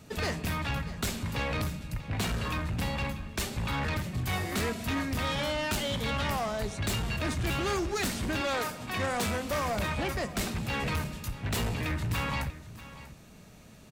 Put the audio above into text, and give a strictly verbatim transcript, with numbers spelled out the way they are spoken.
If you hear any noise, it's the Blue Whisperer, girls and boys. Take it.